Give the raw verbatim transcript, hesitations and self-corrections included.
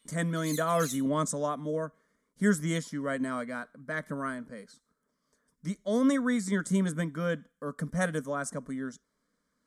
ten million dollars. He wants a lot more. Here's the issue right now I got. Back to Ryan Pace. The only reason your team has been good or competitive the last couple of years